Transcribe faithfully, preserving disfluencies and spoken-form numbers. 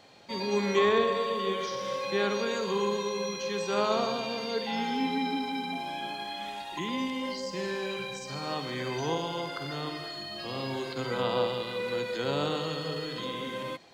Умеешь первый луч зари и сердцам и окнам по утрам дарить.